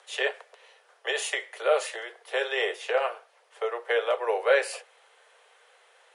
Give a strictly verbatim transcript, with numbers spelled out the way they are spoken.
ikke. Vi sykla oss ut til Lekja for å pelle blåveis.